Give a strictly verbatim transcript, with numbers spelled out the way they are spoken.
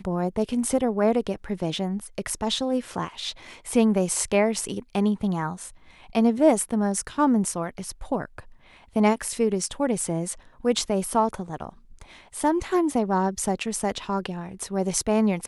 board, they consider where to get provisions, especially flesh, seeing they scarce eat anything else, and of this the most common sort is pork. The next food is tortoises, which they salt a little. Sometimes they rob such or such hog yards, where the Spaniards